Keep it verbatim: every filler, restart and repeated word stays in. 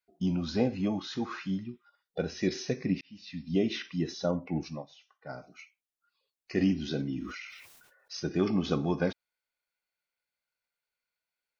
e nos enviou o seu Filho para ser sacrifício de expiação pelos nossos pecados. Queridos amigos, se Deus nos amou desta